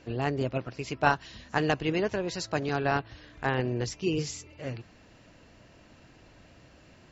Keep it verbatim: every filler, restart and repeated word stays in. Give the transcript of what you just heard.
Finlàndia per participar en la primera travessa espanyola en esquís.